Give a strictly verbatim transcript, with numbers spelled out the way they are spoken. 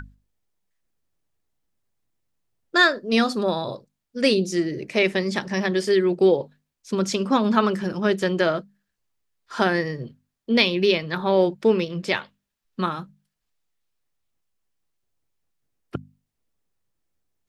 那你有什么例子可以分享看看？就是如果什么情况，他们可能会真的很内敛，然后不明讲吗？